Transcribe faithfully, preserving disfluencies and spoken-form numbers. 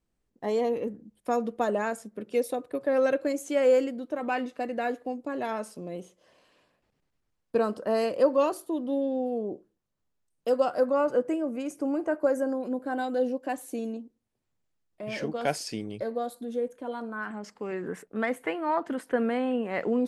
Aí é, eu falo do palhaço, porque só porque a galera conhecia ele do trabalho de caridade como palhaço, mas pronto. É, eu gosto do. Eu, go- eu, gosto, eu tenho visto muita coisa no, no canal da Ju Cassini. É, eu Ju gosto, Cassini. eu gosto do jeito que ela narra as coisas. Mas tem outros também. É, o